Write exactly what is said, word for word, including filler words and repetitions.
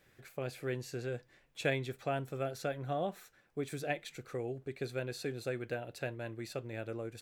sacrifice, for instance, a change of plan for that second half, which was extra cruel because then as soon as they were down to ten men, we suddenly had a load of